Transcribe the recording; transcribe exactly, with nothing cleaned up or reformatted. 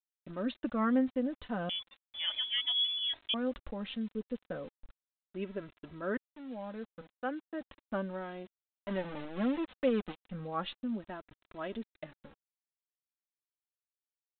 Immerse the garments in a tub. Oiled portions with the soap. Leave them submerged in water from sunset to sunrise, and then the youngest baby can wash them without the slightest effort.